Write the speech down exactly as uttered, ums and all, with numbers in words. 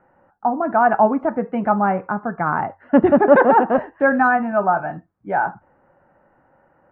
Oh my God. I always have to think. I'm like, I forgot. They're nine and eleven. Yeah.